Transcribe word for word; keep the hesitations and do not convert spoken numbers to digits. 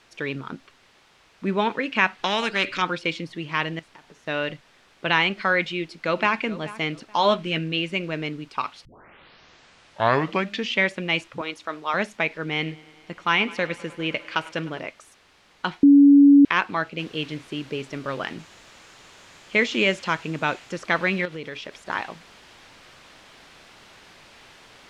History Month. We won't recap all the great conversations we had in this episode, but I encourage you to go back and listen to all of the amazing women we talked to. I would like to share some nice points from Laura Spikerman, the Client Services Lead at Customlytics, a f- app marketing agency based in Berlin. Here she is talking about discovering your leadership style.